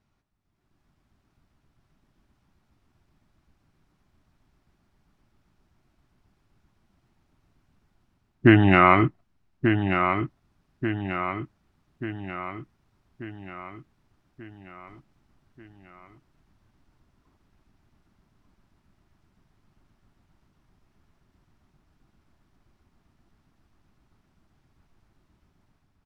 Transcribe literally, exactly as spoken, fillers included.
Genial, genial, genial, genial, genial, genial, genial.